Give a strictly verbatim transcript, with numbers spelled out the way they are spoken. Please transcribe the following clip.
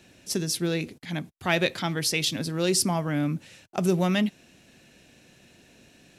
to this really kind of private conversation. It was a really small room of the woman